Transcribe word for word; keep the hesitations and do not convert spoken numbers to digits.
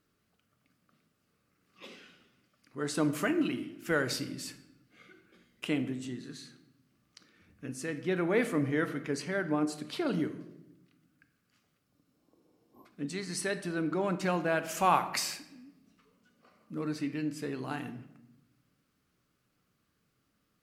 where some friendly Pharisees came to Jesus and said, "Get away from here because Herod wants to kill you." And Jesus said to them, "Go and tell that fox." Notice he didn't say lion.